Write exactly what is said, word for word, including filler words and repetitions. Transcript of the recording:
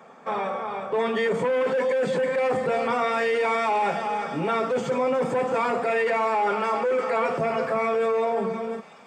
तुझी फौज के शिकस्त न आया, न दुश्मन फतह कया, न मुल्क हथन खावियो।